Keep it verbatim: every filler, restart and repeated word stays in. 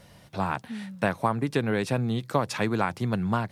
พลาดแต่ความที่เจเนอเรชันนี้ก็ใช้เวลาที่มันมาก